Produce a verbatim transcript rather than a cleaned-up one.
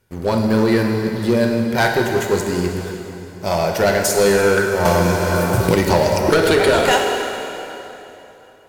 one million yen package, which was the uh, Dragon Slayer, um, what do you call it? Replica.